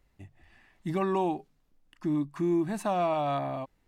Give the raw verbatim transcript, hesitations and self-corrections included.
이걸로 그, 그 회사